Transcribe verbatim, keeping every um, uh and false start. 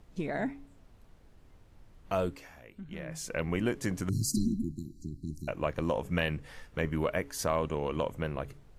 here. Okay. Mm-hmm. Yes, and we looked into the historical, like a lot of men maybe were exiled, or a lot of men like